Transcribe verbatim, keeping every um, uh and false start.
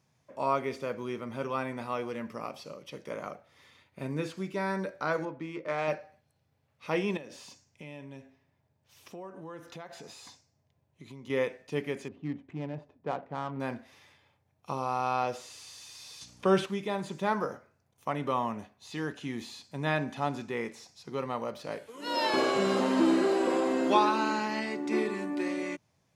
August, I believe. I'm headlining the Hollywood Improv, so check that out. And this weekend, I will be at Hyenas in Fort Worth, Texas. You can get tickets at huge pianist dot com. Then uh, first weekend September, Funny Bone, Syracuse, and then tons of dates. So go to my website. Why didn't they?